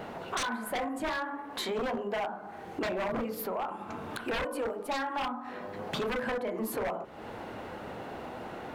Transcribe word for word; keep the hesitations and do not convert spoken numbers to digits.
二十三家直营的美容会所，有九家呢皮肤科诊所。